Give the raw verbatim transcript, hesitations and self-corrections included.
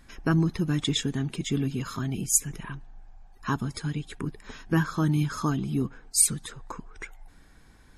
و متوجه شدم که جلوی خانه ایستادم. هوا تاریک بود و خانه خالی و سوت و کور.